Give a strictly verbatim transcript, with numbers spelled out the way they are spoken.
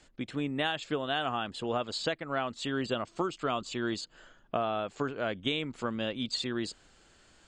between Nashville and Anaheim. So we'll have a second-round series and a first-round series, uh, first, uh, game from uh, each series.